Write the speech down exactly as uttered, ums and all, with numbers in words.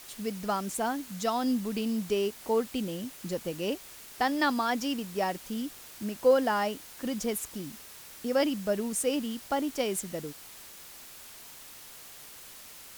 French ವಿದ್ವಾಂಸ John ಬುಡಿನ್ ಡೆ Courtenay ಜೊತೆಗೆ ತನ್ನ ಮಾಜಿ ವಿದ್ಯಾರ್ಥಿ ಮಿಕೋಲಾಯ್ ಕೃಝೆಸ್ಕಿ ಇವರಿಬ್ಬರೂ ಸೇರಿ ಪರಿಚಯಿಸಿದರು.